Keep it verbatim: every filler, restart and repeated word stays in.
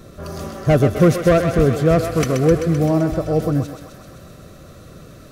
Has a push button to adjust for the width you want it to open as